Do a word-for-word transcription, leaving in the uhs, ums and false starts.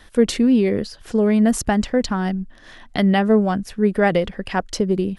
For two years, Florina spent her time and never once regretted her captivity.